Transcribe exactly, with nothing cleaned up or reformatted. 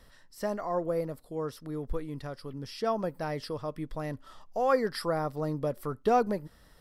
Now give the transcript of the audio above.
send our way. And of course, we will put you in touch with Michelle McKnight. She'll help you plan all your traveling. But for Doug McKnight,